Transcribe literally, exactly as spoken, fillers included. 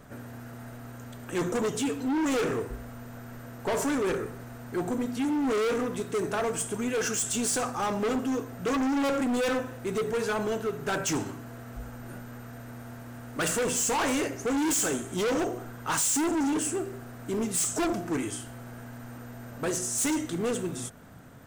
eu cometi um erro. Qual foi o erro? Eu cometi um erro de tentar obstruir a justiça a mando do Lula primeiro e depois a mando da Dilma. Mas foi só aí, foi isso aí. E eu assumo isso e me desculpo por isso. Mas sei que mesmo